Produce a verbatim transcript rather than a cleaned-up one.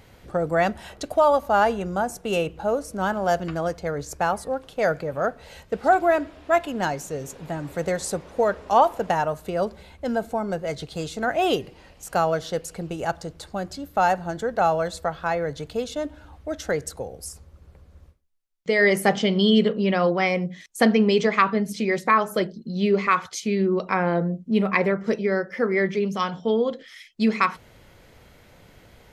Program. To qualify, you must be a post nine eleven military spouse or caregiver. The program recognizes them for their support off the battlefield in the form of education or aid. Scholarships can be up to twenty-five hundred dollars for higher education or trade schools. There is such a need, you know, when something major happens to your spouse, like you have to, um, you know, either put your career dreams on hold, you have